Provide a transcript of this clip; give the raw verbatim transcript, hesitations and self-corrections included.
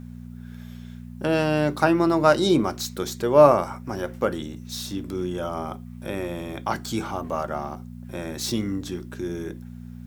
えー、買い物がいい街としては、まあ、やっぱり渋谷、えー、秋葉原、えー、新宿、